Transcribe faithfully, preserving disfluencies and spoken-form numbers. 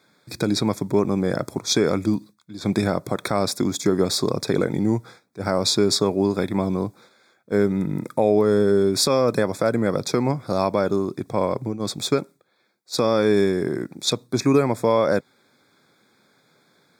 der ligesom er forbundet med at producere lyd. Ligesom det her podcast, det udstyr, vi også sidder og taler ind i nu. Det har jeg også siddet og rodet rigtig meget med. Øhm, og øh, så da jeg var færdig med at være tømrer, havde arbejdet et par måneder som svend, så, øh, så besluttede jeg mig for, at